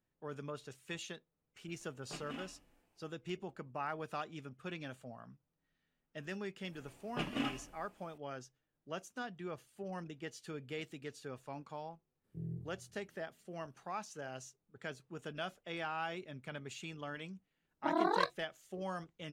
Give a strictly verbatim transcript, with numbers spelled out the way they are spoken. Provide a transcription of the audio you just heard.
or the most efficient piece of the service so that people could buy without even putting in a form. And then we came to the form piece. Our point was, let's not do a form that gets to a gate that gets to a phone call. Let's take that form process, because with enough A I and kind of machine learning, I can take that form and